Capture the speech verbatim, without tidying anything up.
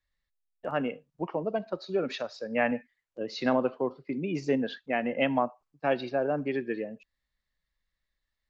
Hani bu konuda ben katılıyorum şahsen. Yani e, sinemada korku filmi izlenir. Yani en mantıklı tercihlerden biridir yani.